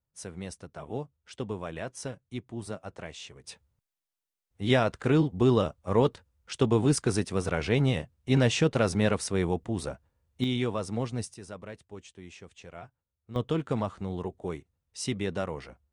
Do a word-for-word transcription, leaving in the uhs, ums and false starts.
вместо того, чтобы валяться и пузо отращивать. Я открыл было рот, чтобы высказать возражение и насчет размеров своего пуза, и ее возможности забрать почту еще вчера, но только махнул рукой, себе дороже.